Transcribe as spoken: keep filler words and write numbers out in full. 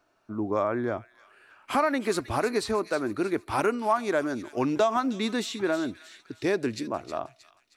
누가 알랴? 하나님께서 바르게 세웠다면, 그렇게 바른 왕이라면, 온당한 리더십이라면 대들지 말라.